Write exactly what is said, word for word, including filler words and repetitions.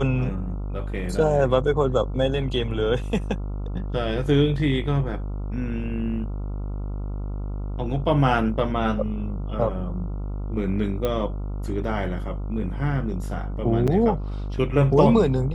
คุณอืมโอเคได้ ใช่บัสเป็นคนแบบไม่เล่นเกมเลย ใช่ก็ซื้อบางทีก็แบบอืมเอางบประมาณประมาณเอ่อครับหมื่นหนึ่งก็ซื้อได้แล้วครับหมื่นห้าหมื่นสามประโอ้มาณเนี้ยครับชุดเริ่มต้น โหหมื่นหนึ่ง